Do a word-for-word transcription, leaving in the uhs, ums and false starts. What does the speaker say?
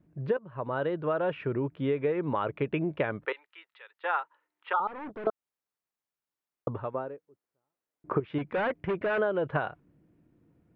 जब हमारे द्वारा शुरू किए गए मार्केटिंग कैंपेन की चर्चा चारों तरफ, अब हमारे उत्साह खुशी का ठिकाना न था।